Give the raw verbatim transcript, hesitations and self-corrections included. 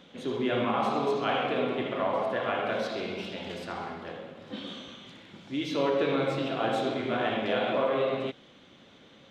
sowie er maßlos alte und gebrauchte Alltagsgegenstände sammelte. Wie sollte man sich also über ein Werk orientieren,